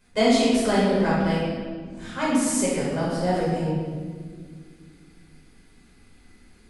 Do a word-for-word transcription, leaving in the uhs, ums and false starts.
Then she exclaimed abruptly, "I'm sick of most everything."